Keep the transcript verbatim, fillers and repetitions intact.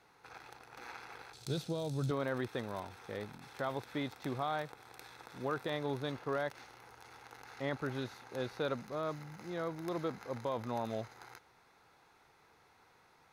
This weld, we're doing everything wrong, okay? Travel speed's too high, work angle's incorrect, amperage is, is set up, uh, you know, a little bit above normal.